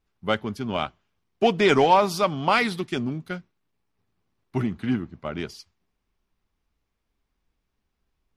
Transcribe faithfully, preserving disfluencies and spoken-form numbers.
vai continuar poderosa mais do que nunca, por incrível que pareça.